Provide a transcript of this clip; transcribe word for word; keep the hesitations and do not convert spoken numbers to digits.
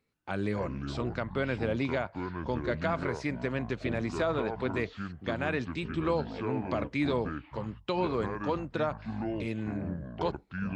al León. Son campeones de la Liga CONCACAF recientemente finalizada después de ganar el título en un partido con todo en contra en Costa